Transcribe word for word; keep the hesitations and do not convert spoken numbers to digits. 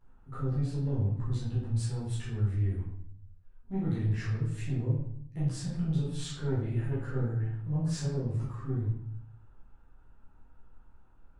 Curly's alone presented themselves to her view. We were getting short of fuel, and symptoms of scurvy had occurred among several of the crew.